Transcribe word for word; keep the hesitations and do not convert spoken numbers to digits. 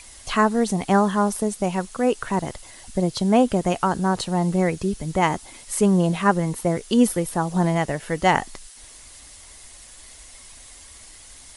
Taverns and alehouses, they have great credit, but at Jamaica they ought not to run very deep in debt, seeing the inhabitants there easily sell one another for debt.